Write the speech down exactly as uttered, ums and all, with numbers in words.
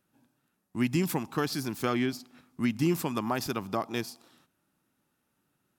redeemed from curses and failures, redeemed from the mindset of darkness,